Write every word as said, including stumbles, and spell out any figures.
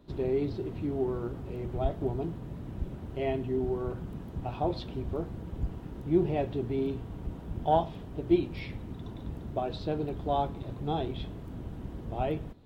days, if you were a black woman and you were a housekeeper, you had to be off the beach by seven o'clock at night by